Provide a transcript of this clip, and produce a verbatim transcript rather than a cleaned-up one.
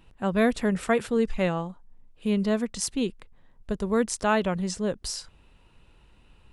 Albert turned frightfully pale. He endeavoured to speak, but the words died on his lips.